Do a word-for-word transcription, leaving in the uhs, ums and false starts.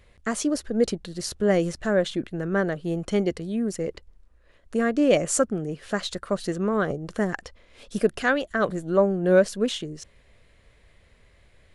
as he was permitted to display his parachute in the manner he intended to use it. The idea suddenly flashed across his mind that he could carry out his long-nursed wishes.